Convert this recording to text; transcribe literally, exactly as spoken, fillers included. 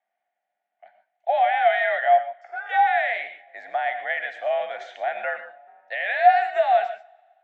Oh, yeah, here we go. Yay! Is my greatest foe the Slender? It is the